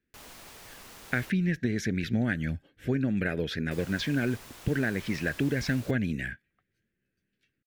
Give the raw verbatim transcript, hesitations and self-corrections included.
A fines de ese mismo año fue nombrado senador nacional por la legislatura sanjuanina.